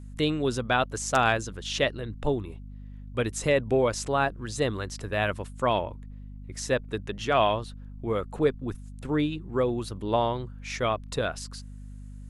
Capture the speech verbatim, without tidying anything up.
Thing was about the size of a Shetland pony, but its head bore a slight resemblance to that of a frog, except that the jaws were equipped with three rows of long, sharp tusks.